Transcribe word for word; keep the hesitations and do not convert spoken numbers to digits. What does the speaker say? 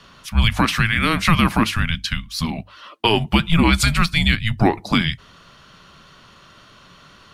It's really frustrating, and I'm sure they're frustrated too. So, um, but, you know, it's interesting that you brought Clay.